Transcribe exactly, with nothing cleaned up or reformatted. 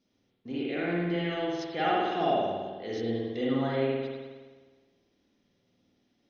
The Arundel Scout Hall is in Findlay.